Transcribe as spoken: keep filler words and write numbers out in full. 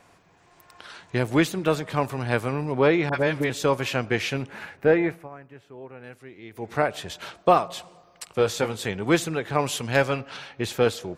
You have wisdom doesn't come from heaven. Where you have envy and selfish ambition, there you find disorder and every evil practice. But, verse seventeen, the wisdom that comes from heaven is first of all